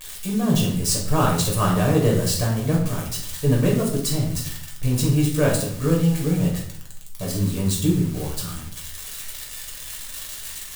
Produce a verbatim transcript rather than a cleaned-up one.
Imagine his surprise to find Iadilla standing upright in the middle of the tent, painting his breast a brilliant red, as Indians do in wartime.